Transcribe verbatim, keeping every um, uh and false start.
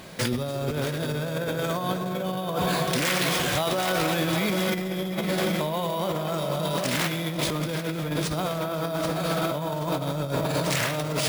خبر